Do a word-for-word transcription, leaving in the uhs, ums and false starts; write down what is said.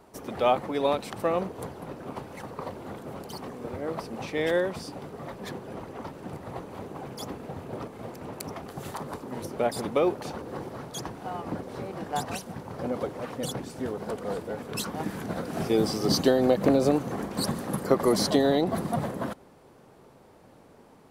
It's the dock we launched from. Over there with some chairs. Here's the back of the boat. Um, shaded that way. I know, but I can't really steer with Coco right there. Yeah. See, this is the steering mechanism. Coco steering.